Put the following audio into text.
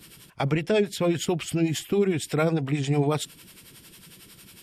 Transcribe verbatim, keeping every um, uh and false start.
обретают свою собственную историю страны Ближнего Востока.